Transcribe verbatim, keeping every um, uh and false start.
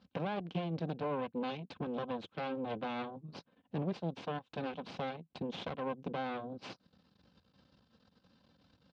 The lad came to the door at night, when lovers crown their vows, and whistled soft and out of sight, and shudder of the boughs.